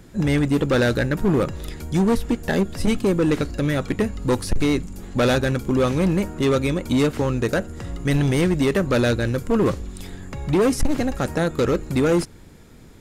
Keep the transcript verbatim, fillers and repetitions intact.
මේ විදිහට බලා ගන්න පුළුවන්. U S B Type C cable එකක් තමයි අපිට box එකේ බලා ගන්න පුළුවන් වෙන්නේ. ඒ වගේම earphone දෙකත් මෙන්න මේ විදිහට බලා ගන්න පුළුවන්. device එක ගැන කතා කරොත් device